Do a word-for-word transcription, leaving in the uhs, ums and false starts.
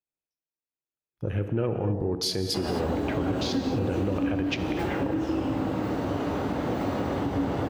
They have no onboard sensors or electronics and are not attitude controlled.